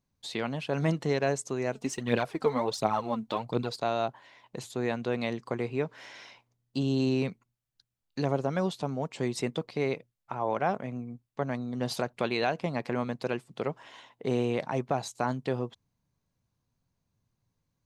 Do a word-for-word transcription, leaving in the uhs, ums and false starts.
Opciones realmente era estudiar diseño gráfico, me gustaba un montón cuando estaba estudiando en el colegio y la verdad me gusta mucho y siento que ahora, en, bueno, en nuestra actualidad, que en aquel momento era el futuro, eh, hay bastantes